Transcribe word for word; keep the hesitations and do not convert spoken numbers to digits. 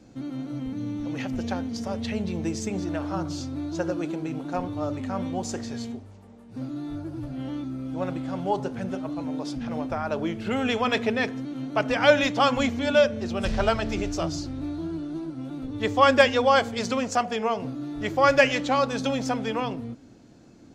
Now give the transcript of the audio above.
And we have to start changing these things in our hearts so that we can become, uh, become more successful. We want to become more dependent upon Allah subhanahu wa ta'ala. We truly want to connect, but the only time we feel it is when a calamity hits us. You find that your wife is doing something wrong. You find that your child is doing something wrong.